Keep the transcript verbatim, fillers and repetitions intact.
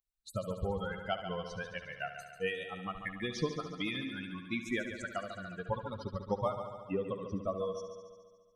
Estado por eh, Carlos eh, Herrera. Eh, al margen de eso, también hay noticias ya sacadas en el deporte, la Supercopa y otros resultados